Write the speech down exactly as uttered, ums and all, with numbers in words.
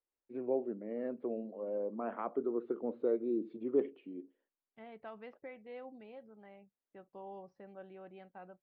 desenvolvimento, um, é, mais rápido você consegue se divertir. É, e talvez perder o medo, né? Eu tô sendo ali orientada